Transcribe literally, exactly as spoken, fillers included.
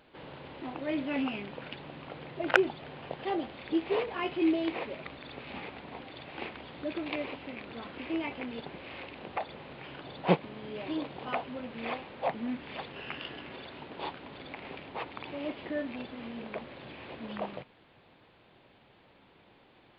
Don't raise your hand. Wait, dude, tell me, do you think I can make this? Look over there at the tree block. Do you think I can make this? Yeah. Do you think it's possible to do that? Mm-hmm. So which curve do you think you need? Mm-hmm.